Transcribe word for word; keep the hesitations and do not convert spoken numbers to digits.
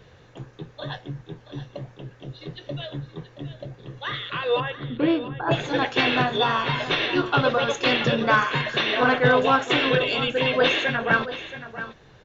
Big butts and I cannot lie. You other brothers can't deny. When a girl walks in with an infinite waist and around.